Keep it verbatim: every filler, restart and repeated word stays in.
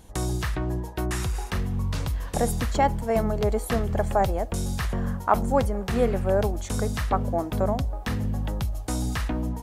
Распечатываем или рисуем трафарет, обводим гелевой ручкой по контуру.